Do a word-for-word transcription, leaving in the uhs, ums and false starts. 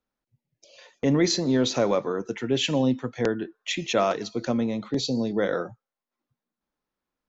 In recent years, however, the traditionally prepared chicha is becoming increasingly rare.